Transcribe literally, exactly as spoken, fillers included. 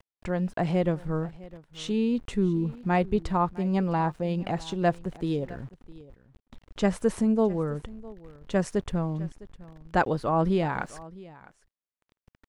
entrance ahead of her, she, too, might be talking and laughing as she left the theater. Just a single word, just a tone, that was all he asked.